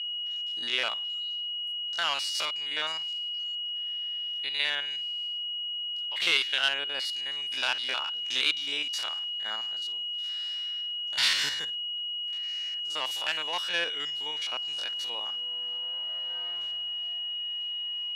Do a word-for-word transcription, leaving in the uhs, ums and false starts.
Ja. Na, was zocken wir? Wir nehmen... Okay, ich bin einer der Besten. Wir nehmen Gladia Gladiator. Ja, also... so, vor einer Woche irgendwo im Schattensektor.